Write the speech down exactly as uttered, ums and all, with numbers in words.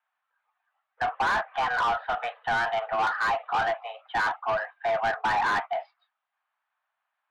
The bark can also be turned into a high-quality charcoal favored by artists.